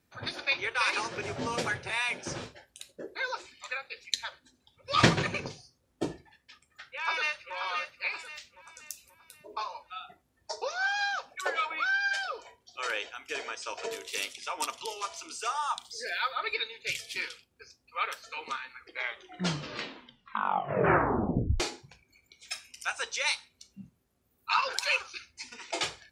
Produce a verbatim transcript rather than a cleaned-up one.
Participate. You're not helping. You blow up our tags. Hey, look. I'll get up this. You have it. Yeah, it. Oh. Woo! Here we go, we. All right, I'm getting myself a new tank because I want to blow up some zombies. Yeah, I'm, I'm gonna get a new tank too. Because Gerardo stole mine like that. That's a jet. Oh, jeez.